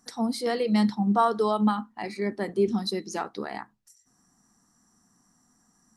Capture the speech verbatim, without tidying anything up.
同学里面同胞多吗？还是本地同学比较多呀？